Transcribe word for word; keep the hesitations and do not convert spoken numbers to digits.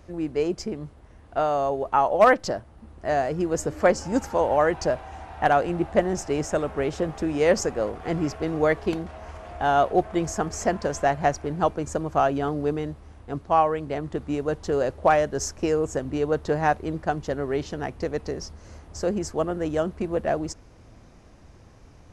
We made him uh, our orator. Uh, he was the first youthful orator at our Independence Day celebration two years ago, and he's been working, uh, opening some centers that has been helping some of our young women, empowering them to be able to acquire the skills and be able to have income generation activities. So he's one of the young people that we